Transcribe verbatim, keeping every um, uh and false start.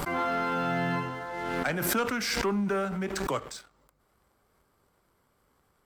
Eine Viertelstunde mit Gott.